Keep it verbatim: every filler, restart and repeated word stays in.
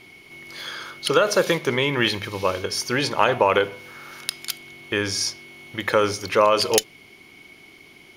So that's, I think, the main reason people buy this. The reason I bought it is because the jaws open